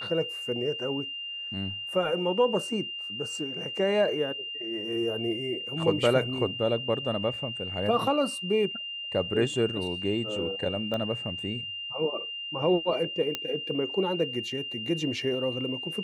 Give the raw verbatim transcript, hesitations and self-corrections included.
دخلك في فنيات قوي. مم. فالموضوع بسيط، بس الحكايه يعني يعني ايه، هم خد مش بالك خد فاهمين. بالك برضه انا بفهم في الحاجات دي، فخلاص بي- كبريشر بس وجيج والكلام ده انا بفهم فيه. هو ما هو انت انت انت ما يكون عندك جيتشات، الجيتش مش هيقرا غير لما يكون في